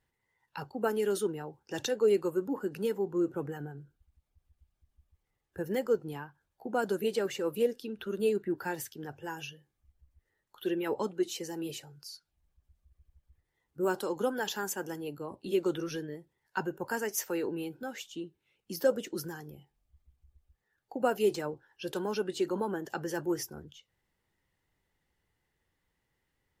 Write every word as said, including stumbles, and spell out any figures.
A Kuba nie rozumiał, dlaczego jego wybuchy gniewu były problemem. Pewnego dnia Kuba dowiedział się o wielkim turnieju piłkarskim na plaży, który miał odbyć się za miesiąc. Była to ogromna szansa dla niego i jego drużyny, aby pokazać swoje umiejętności i zdobyć uznanie. Kuba wiedział, że to może być jego moment, aby zabłysnąć.